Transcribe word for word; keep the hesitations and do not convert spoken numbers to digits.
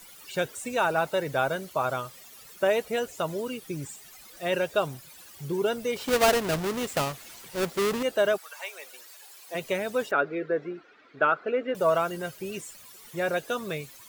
शख़्सी आलातर इदारनि पारां तइ थियल समूरी फ़ीस ऐं रक़म दूरंदेशीअ वारे नमूने सां ऐं पूरीअ तरह ॿुधाई वेंदी ऐं कंहिं बि शागिर्द जी दाख़िले जे दौरान इन फ़ीस या रक़म में